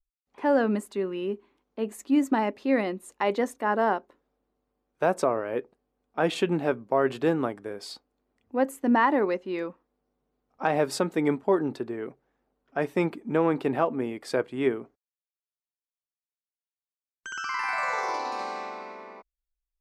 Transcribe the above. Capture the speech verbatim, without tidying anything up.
Hello, Mister Lee. Excuse my appearance. I just got up. That's all right. I shouldn't have barged in like this. What's the matter with you? I have something important to do. I think no one can help me except you.